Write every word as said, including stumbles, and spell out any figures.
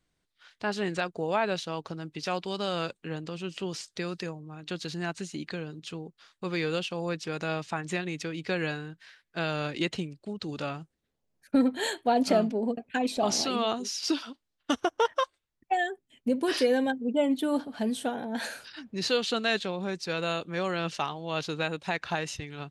但是你在国外的时候，可能比较多的人都是住 studio 嘛，就只剩下自己一个人住，会不会有的时候会觉得房间里就一个人，呃，也挺孤独的？完全嗯，不会，太哦，爽了，一个是吗？是吗。你不觉得吗？一个人住很爽啊。你是不是那种会觉得没有人烦我，实在是太开心了？